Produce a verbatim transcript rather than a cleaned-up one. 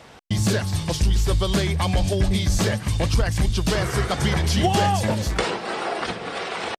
On streets of L A, I'm a whole E set. On tracks with your ass, I be the G-Rex.